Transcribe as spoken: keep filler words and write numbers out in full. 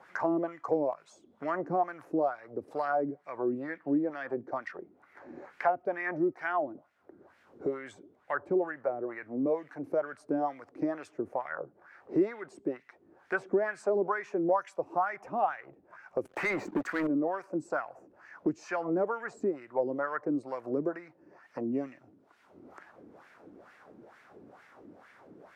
common cause, one common flag, the flag of a reunited country. Captain Andrew Cowan, whose artillery battery had mowed Confederates down with canister fire, he would speak, "This grand celebration marks the high tide of peace between the North and South, which shall never recede while Americans love liberty and union."